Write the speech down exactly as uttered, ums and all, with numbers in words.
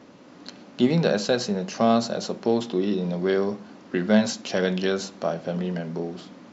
giving the assets in a trust as opposed to it in a will prevents challenges by family members